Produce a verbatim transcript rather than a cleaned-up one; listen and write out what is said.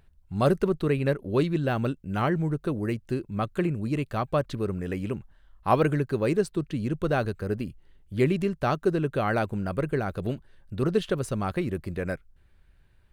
மருத்துவத் துறையினர் ஓய்வில்லாமல் நாள் முழுக்க உழைத்து மக்களின் உயிரைக் காப்பாற்றி வரும் நிலையிலும், அவர்களுக்கு வைரஸ் தொற்று இருப்பதாகக் கருதி எளிதில் தாக்குதலுக்கு ஆளாகும் நபர்களாகவும் துரதிருஷ்டவசமாக இருக்கின்றனர்.